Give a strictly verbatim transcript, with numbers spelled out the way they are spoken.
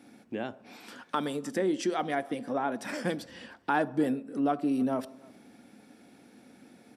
Yeah. I mean, to tell you the truth, I mean, I think a lot of times I've been lucky enough